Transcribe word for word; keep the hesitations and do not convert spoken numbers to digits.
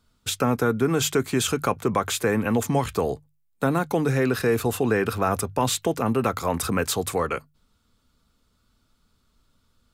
bestaat uit dunne stukjes gekapte baksteen en of mortel. Daarna kon de hele gevel volledig waterpas tot aan de dakrand gemetseld worden.